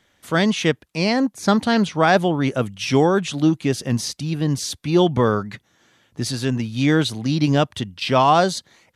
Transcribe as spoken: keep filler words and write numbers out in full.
friendship and sometimes rivalry of George Lucas and Steven Spielberg. This is in the years leading up to Jaws